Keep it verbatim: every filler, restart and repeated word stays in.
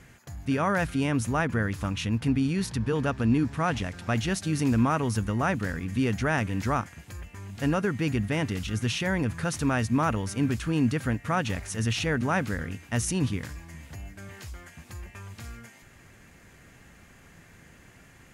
The R F Yams library function can be used to build up a new project by just using the models of the library via drag and drop. Another big advantage is the sharing of customized models in between different projects as a shared library, as seen here.